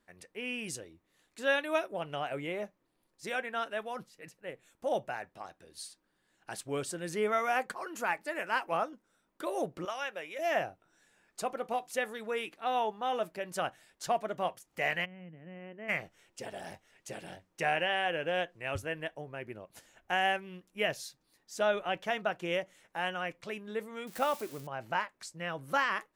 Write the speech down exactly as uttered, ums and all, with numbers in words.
and easy. Because they only work one night a year. It's the only night they wanted, isn't it? Poor bagpipers. That's worse than a zero-hour contract, isn't it, that one? God, blimey, yeah. Top of the Pops every week. Oh, Mull of Kintyre. Top of the Pops. Da da da da da da da da da. Now's then. Oh, maybe not. Um, yes. So I came back here and I cleaned the living room carpet with my Vax. Now that